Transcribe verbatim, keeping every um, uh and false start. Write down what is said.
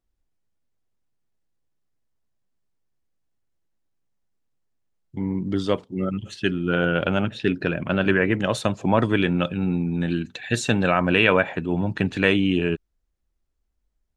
مم، بالظبط. انا نفس ال- انا نفس الكلام. انا اللي بيعجبني اصلا في مارفل ان ان ال- تحس ان العمليه واحد، وممكن تلاقي